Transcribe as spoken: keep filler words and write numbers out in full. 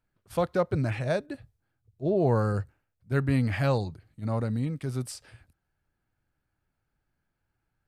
fucked up in the head or they're being held. You know what I mean? Because it's